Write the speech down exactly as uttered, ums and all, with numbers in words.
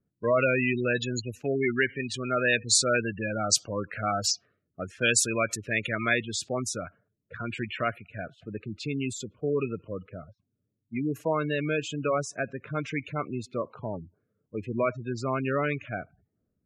Righto, you legends. Before we rip into another episode of the Dead Ass Podcast, I'd firstly like to thank our major sponsor, Country Trucker Caps, for the continued support of the podcast. You will find their merchandise at the country companies dot com, or if you'd like to design your own cap,